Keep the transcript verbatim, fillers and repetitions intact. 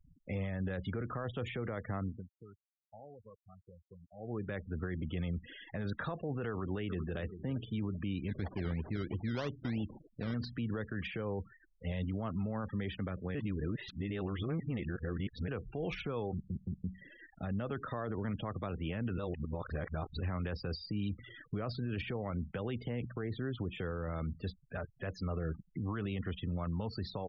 And uh, if you go to car stuff show dot com, you can search all of our podcasts going all the way back to the very beginning. And there's a couple that are related that I think you would be interested in. If you if you like the Land Speed Record Show and you want more information about the Land Speed Record Show, we made a full show. Another car that we're going to talk about at the end of the the Hound S S C. We also did a show on belly tank racers, which are um, just that, that's another really interesting one, mostly salt